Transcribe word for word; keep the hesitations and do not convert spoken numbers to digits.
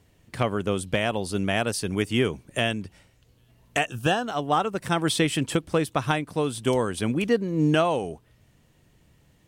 cover those battles in Madison with you. And then a lot of the conversation took place behind closed doors, and we didn't know